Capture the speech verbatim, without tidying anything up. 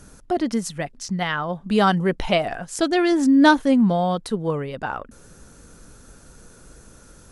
But it is wrecked now, beyond repair, so there is nothing more to worry about.